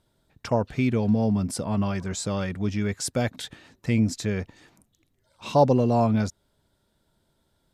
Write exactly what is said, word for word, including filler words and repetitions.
torpedo moments on either side? Would you expect things to hobble along as